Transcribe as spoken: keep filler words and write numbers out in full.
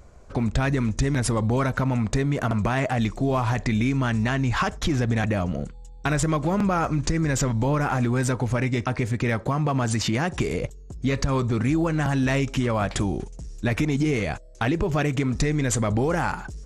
kumtaja Mtemi na Sababora kama Mtemi ambaye alikuwa hatilii maanani haki za binadamu. Anasema kwamba Mtemi na Sababora aliweza kufariki akifikiria kwamba mazishi yake yatahudhuriwa na halaiki ya watu. Lakini je, alipofariki Mtemi na Sababora,